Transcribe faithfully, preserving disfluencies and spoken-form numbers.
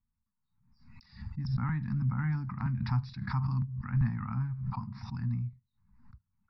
He is buried in the burial ground attached to Capel Brynera, Pont Llanelli.